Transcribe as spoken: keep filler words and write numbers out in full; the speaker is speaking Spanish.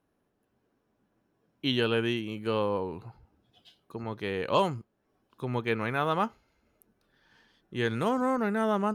Y yo le digo, como que, oh, como que no hay nada más. Y él, no, no, no hay nada más.